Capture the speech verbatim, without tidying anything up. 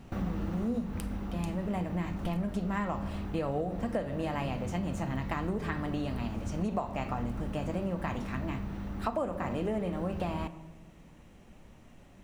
แกไม่เป็นไรหรอกนะแกไม่ต้องคิดมากหรอกเดี๋ยวถ้าเกิดมันมีอะไรอ่ะเดี๋ยวฉันเห็นสถานการณ์รู้ทางมันดียังไงเดี๋ยวฉันรีบบอกแกก่อนเลยเพื่อแกจะได้มีโอกาสอีกครั้งไงเขาเปิดโอกาสเรื่อยๆเลยนะเว้ยแก